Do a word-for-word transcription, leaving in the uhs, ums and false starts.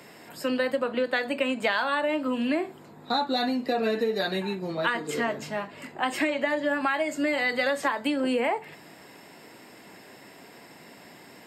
सुन रहे थे बबली बता रहे थे कहीं जा आ रहे हैं घूमने। हाँ प्लानिंग कर रहे थे जाने की, घुमाए। अच्छा अच्छा अच्छा। इधर जो हमारे इसमें जरा शादी हुई है